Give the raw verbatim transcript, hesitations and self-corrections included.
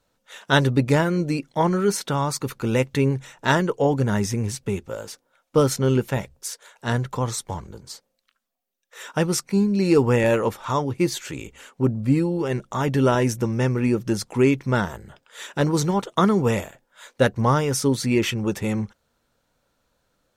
and began the onerous task of collecting and organizing his papers, personal effects, and correspondence. I was keenly aware of how history would view and idolize the memory of this great man, and was not unaware that my association with him